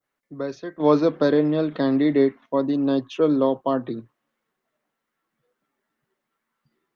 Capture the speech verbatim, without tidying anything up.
Bassett was a perennial candidate for the Natural Law Party.